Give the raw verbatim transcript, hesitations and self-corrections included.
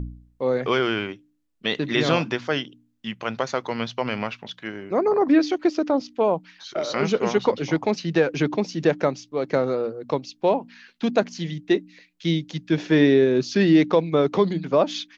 Ouais, Oui, oui, oui. Mais c'est les gens, bien. des fois, ils, ils prennent pas ça comme un sport, mais moi, je pense que Non, non, non, bien sûr que c'est un sport. c'est c'est Euh, un je, je, sport, c'est co- un je sport. considère, je considère comme, spo- comme, euh, comme sport toute activité qui, qui te fait euh, suer comme, euh, comme une vache.